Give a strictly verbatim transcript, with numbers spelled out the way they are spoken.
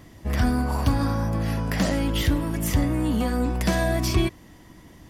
桃花开出怎样的季